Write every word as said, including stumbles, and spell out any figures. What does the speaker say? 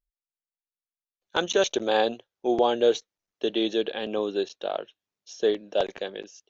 "I'm just a man who wanders the desert and knows the stars," said the alchemist.